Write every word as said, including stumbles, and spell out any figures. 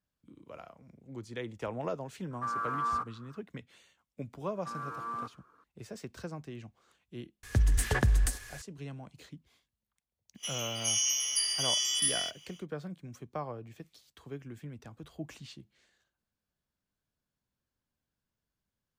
euh, voilà, Godzilla est littéralement là dans le film, hein, c'est pas lui qui s'imagine les trucs, mais on pourrait avoir cette interprétation. Et ça, c'est très intelligent. Et assez brillamment écrit. Euh, alors, il y a quelques personnes qui m'ont fait part euh, du fait qu'ils trouvaient que le film était un peu trop cliché.